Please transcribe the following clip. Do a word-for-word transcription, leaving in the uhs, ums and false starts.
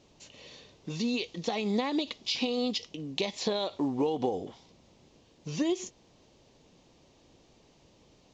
The Dynamic Change Getter Robo. This